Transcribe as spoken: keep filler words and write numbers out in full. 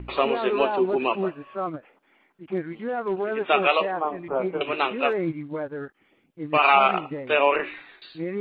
Pasamos el mocho Kumapa. Because we do have a weather forecast indicating pure eighty weather in the coming days.